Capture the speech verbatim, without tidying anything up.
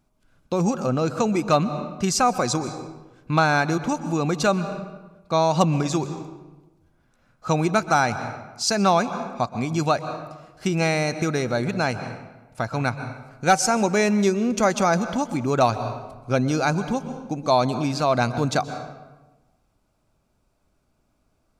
Tôi hút ở nơi không bị cấm thì sao phải dụi, mà điếu thuốc vừa mới châm có hầm mới dụi. Không ít bác tài sẽ nói hoặc nghĩ như vậy khi nghe tiêu đề bài viết này, phải không nào? Gạt sang một bên những choai choai hút thuốc vì đua đòi. Gần như ai hút thuốc cũng có những lý do đáng tôn trọng.